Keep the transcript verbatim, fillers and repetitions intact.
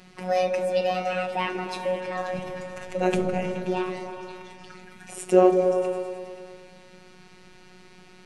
Well, because we didn't have that much food coloring. Well, that's okay. Yeah. Still.